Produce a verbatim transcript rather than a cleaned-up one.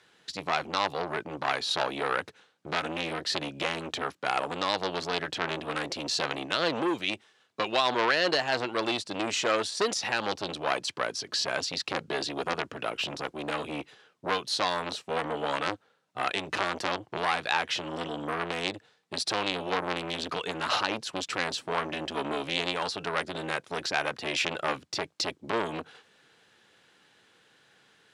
sixty-five novel written by Saul Urich about a New York City gang turf battle. The novel was later turned into a nineteen seventy-nine movie, but while Miranda hasn't released a new show since Hamilton's widespread success, he's kept busy with other productions. Like we know he wrote songs for Moana, uh, Encanto, live-action Little Mermaid. His Tony Award-winning musical In the Heights was transformed into a movie, and he also directed a Netflix adaptation of Tick, Tick, Boom.